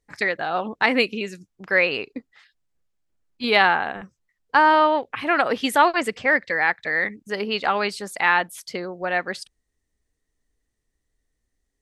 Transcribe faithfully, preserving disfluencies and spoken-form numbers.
actor though. I think he's great. Yeah. Oh, I don't know. He's always a character actor. So he always just adds to whatever